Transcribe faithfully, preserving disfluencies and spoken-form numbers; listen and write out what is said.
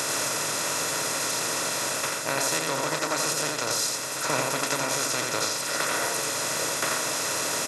Así, un poquito más estrictos. Un poquito más estrictos.